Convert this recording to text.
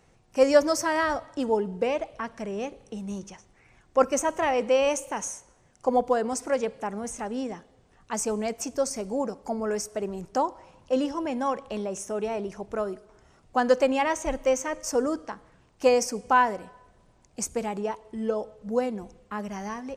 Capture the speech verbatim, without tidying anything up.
que Dios nos ha dado y volver a creer en ellas, porque es a través de estas como podemos proyectar nuestra vida hacia un éxito seguro, como lo experimentó el hijo menor en la historia del hijo pródigo, cuando tenía la certeza absoluta que de su padre esperaría lo bueno, agradable